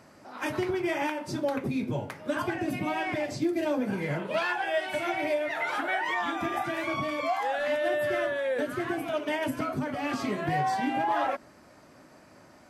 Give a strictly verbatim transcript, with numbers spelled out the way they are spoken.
I think we can add two more people. Let's get this blonde bitch. You get over here. Come over here. You can stand with him. And let's get, let's get this little nasty Kardashian bitch. You come over.